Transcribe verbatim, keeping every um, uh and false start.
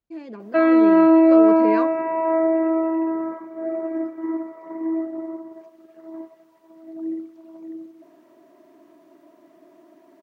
Hay đóng vai gì? Cậu có thế không?